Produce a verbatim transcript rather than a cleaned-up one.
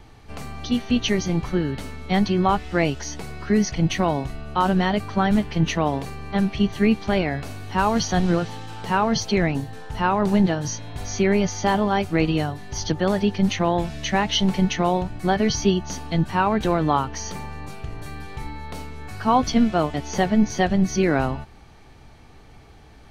Key features include anti-lock brakes, cruise control, automatic climate control, M P three player, power sunroof, power steering, power windows, Sirius satellite radio, stability control, traction control, leather seats, and power door locks. Call Timbo at seven seven zero,